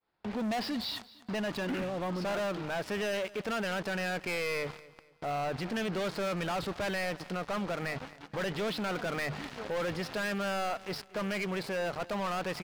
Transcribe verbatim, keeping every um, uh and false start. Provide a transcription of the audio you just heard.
उनको मैसेज देना चाहते हो आवाम? सर मैसेज इतना देना चाहते हैं कि जितने भी दोस्त मिलाद से पहले जितना काम करने बड़े जोश नाल करने और जिस टाइम इस कम्मे की मुड़ी से खत्म होना तो